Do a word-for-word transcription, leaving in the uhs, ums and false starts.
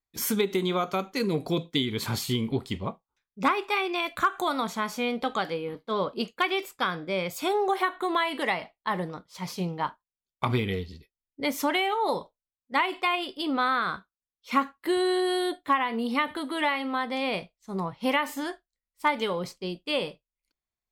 すべてにわたって残っている写真置き場？大体ね、過去の写真とかで言うと、いっかげつかんでせんごひゃくまいぐらいあるの、写真が。アベレージで。で、それを、大体今、ひゃくからにひゃくぐらいまで、その減らす作業をしていて、